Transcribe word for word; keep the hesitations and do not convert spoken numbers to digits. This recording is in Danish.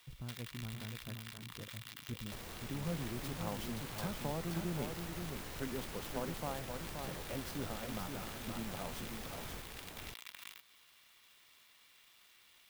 Bare rigtig mange gange tak, fordi du er lyttet med. Du har lyttet til pausen. Tak for, at du lyttede med. Følg os på Spotify, så du altid har en makker i din pause.